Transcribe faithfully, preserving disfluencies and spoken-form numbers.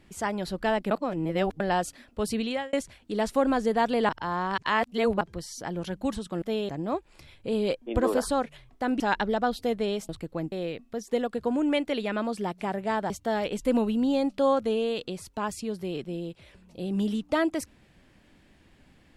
años o cada que con las posibilidades y las formas de darle la a, a Leuva, pues a los recursos con la ¿no? Eh, profesor, también hablaba usted de estos que cuente, pues de lo que comúnmente le llamamos la cargada, esta, este movimiento de espacios de, de eh, militantes